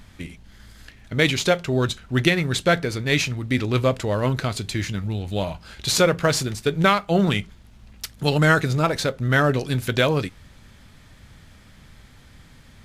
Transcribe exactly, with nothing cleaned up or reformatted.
B. A major step towards regaining respect as a nation would be to live up to our own Constitution and rule of law, to set a precedence that not only will Americans not accept marital infidelity